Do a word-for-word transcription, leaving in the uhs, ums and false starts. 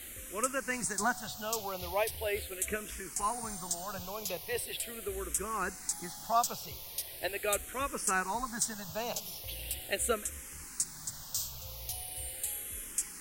One of the things that lets us know we're in the right place when it comes to following the Lord and knowing that this is truly the Word of God is prophecy. And that God prophesied all of this in advance. And some